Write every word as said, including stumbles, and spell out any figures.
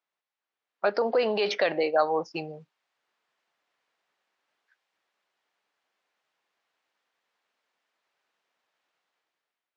और तुमको इंगेज कर देगा वो उसी में।